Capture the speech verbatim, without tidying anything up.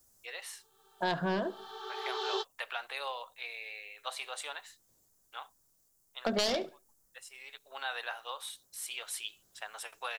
¿Quieres? Ajá. Por ejemplo, te planteo eh, dos situaciones, ¿no? En las que Ok. decidir una de las dos sí o sí. O sea, no se puede